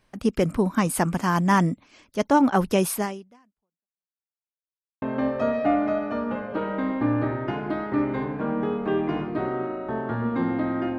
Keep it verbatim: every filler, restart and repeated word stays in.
ที่เป็นผู้ให้สัมปทานนั้นจะต้องเอาใจใส่ด้าน